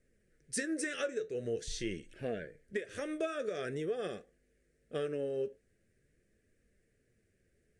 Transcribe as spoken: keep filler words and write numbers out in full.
全然ありだと思うし、はい、でハンバーガーにはあの